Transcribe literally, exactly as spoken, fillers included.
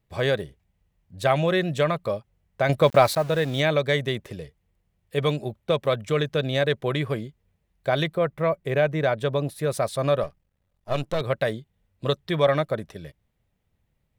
ଭୟରେ, ଜାମୋରିନ୍ ଜଣକ ତାଙ୍କ ପ୍ରାସାଦରେ ନିଆଁ ଲଗାଇ ଦେଇଥିଲେ ଏବଂ ଉକ୍ତ ପ୍ରଜ୍ଜ୍ୱଳିତ ନିଆଁରେ ପୋଡ଼ି ହୋଇ କାଲିକଟ୍‌ର ଏରାଦୀ ରାଜବଂଶୀୟ ଶାସନର ଅନ୍ତ ଘଟାଇ ମୃତ୍ୟୁବରଣ କରିଥିଲେ ।